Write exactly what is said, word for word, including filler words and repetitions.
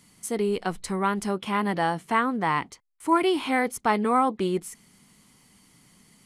University of Toronto, Canada found that forty hertz binaural beats